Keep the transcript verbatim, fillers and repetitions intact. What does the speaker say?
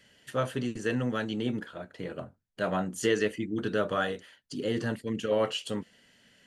war für die Sendung, waren die Nebencharaktere. Da waren sehr, sehr viele gute dabei. Die Eltern von George zum